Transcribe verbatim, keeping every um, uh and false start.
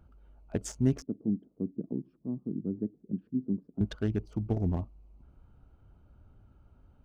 Als nächster Punkt folgt die Aussprache über sechs Entschließungsanträge zu Burma.